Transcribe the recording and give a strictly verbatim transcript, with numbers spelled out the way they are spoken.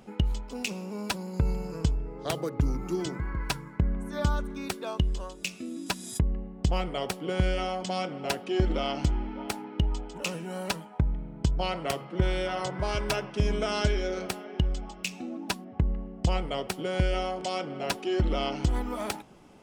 How about do do? Say hot kid down. Man a player, man a killer. Yeah, yeah. Man a player, man a killer, yeah. Man a player, man a killer.